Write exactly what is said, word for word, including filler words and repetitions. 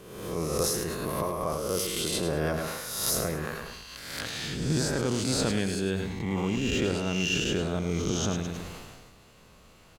Jest różnica między moimi przyjaciółmi, przyjaciółmi,